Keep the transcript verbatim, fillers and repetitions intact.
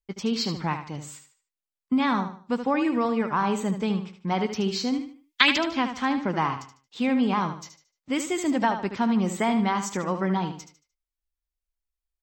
meditation practice. Now, before you roll your eyes and think, meditation? I don't have time for that. Hear me out. This isn't about becoming a Zen master overnight.